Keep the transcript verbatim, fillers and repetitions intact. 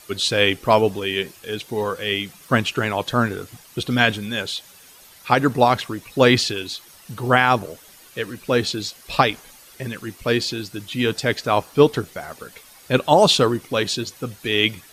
would say probably is for a French drain alternative. Just imagine this. Hydroblocks replaces gravel, it replaces pipe, and it replaces the geotextile filter fabric. It also replaces the big